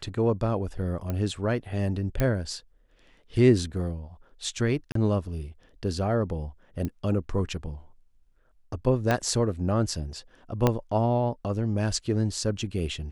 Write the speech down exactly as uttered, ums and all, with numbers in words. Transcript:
to go about with her on his right hand in Paris. His girl, straight and lovely, desirable and unapproachable. Above that sort of nonsense, above all other masculine subjugation,